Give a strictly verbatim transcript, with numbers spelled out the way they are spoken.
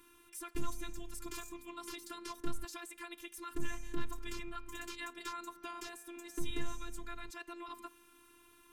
Sacken aus dein totes Konzept und wunderst dich dann noch, dass der Scheiß hier keine Klicks machte. Einfach behindert wäre die R B A noch da, wärst du nicht hier, weil sogar dein Scheitern nur auf der